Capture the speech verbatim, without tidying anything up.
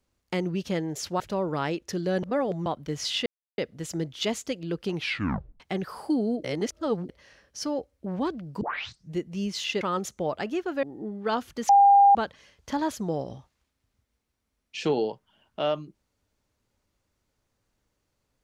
And we can swipe or right to learn more about this ship, this majestic-looking ship, and who and its code. So what goods did these ships transport? I gave a very rough description, but tell us more. Sure. Um,